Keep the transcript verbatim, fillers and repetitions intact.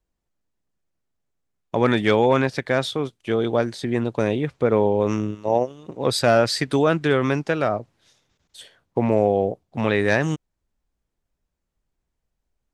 Ah, bueno, yo en este caso, yo igual estoy viendo con ellos, pero no, o sea, si tuve anteriormente la, como, como la idea de